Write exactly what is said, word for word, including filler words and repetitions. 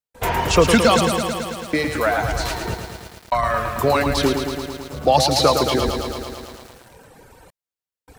So two thousand eight draft are going to Boston Celtics.